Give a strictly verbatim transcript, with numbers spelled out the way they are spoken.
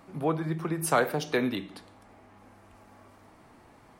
wurde die Polizei verständigt.